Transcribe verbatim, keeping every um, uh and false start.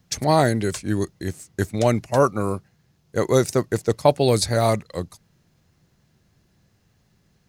intertwined if you if if one partner if the if the couple has had a